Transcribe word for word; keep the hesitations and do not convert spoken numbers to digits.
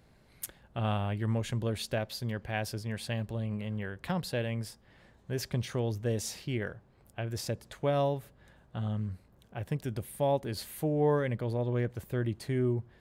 uh, your motion blur steps and your passes and your sampling and your comp settings. This controls this here. I have this set to twelve. Um, I think the default is four, and it goes all the way up to thirty-two.